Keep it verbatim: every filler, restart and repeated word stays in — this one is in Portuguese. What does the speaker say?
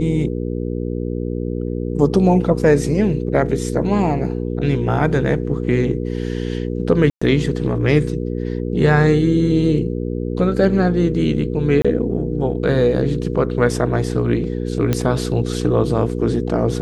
vou tomar um cafezinho pra ver se dá uma animada, né? Porque eu tô meio triste ultimamente. E aí, quando eu terminar de, de, de comer, eu vou- é, a gente pode conversar mais sobre, sobre esses assuntos filosóficos e tal.